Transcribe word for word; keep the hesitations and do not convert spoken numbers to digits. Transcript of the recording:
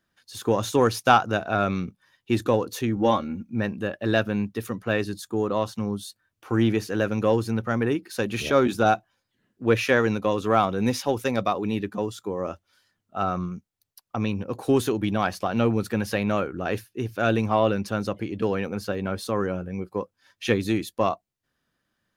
to score. I saw a stat that um, his goal at two one meant that eleven different players had scored Arsenal's previous eleven goals in the Premier League. So it just yeah. shows that we're sharing the goals around. And this whole thing about we need a goal scorer, um, I mean, of course it will be nice. Like, no one's going to say no. Like, if, if Erling Haaland turns up at your door, you're not going to say, no, sorry, Erling, we've got Jesus. But